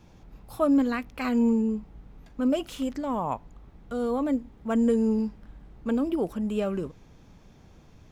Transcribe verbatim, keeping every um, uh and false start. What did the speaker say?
คนมันรักกันมันไม่คิดหรอกเออว่ามันวันหนึ่งมันต้องอยู่คนเดียวหรือ